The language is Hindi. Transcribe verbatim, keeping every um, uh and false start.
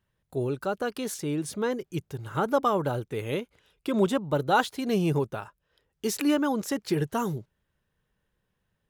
कोलकाता के सेल्समैन इतना दबाव डालते हैं कि मुझे बर्दाश्त ही नहीं होता, इसलिए मैं उनसे चिढ़ता हूँ।